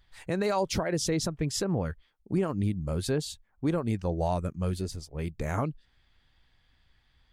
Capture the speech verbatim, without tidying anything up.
And they all try to say something similar. We don't need Moses. We don't need the law that Moses has laid down.